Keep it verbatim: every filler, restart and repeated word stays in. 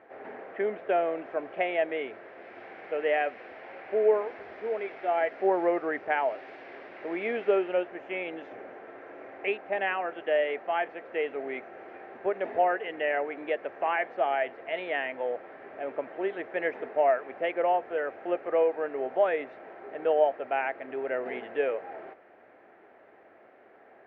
tombstones from K M E. So they have four, two on each side, four rotary pallets. So we use those in those machines eight, ten hours a day, five, six days a week. Putting the part in there, we can get the five sides, any angle, and completely finish the part. We take it off there, flip it over into a vise, and mill off the back and do whatever we need to do.